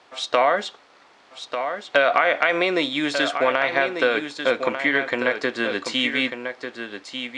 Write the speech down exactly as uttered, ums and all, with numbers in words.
stars. Stars. Uh, I I mainly use this uh, when I, I have the uh, computer connected to the, the T V. Connected to the T V.